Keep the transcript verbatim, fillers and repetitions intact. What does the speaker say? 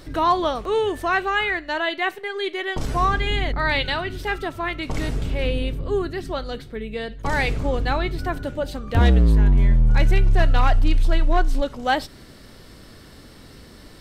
Golem. Ooh, five iron that I definitely didn't spawn in. All right, now we just have to find a good cave. Ooh, this one looks pretty good. All right, cool. Now we just have to put some diamonds down here. I think the not deep slate ones look less...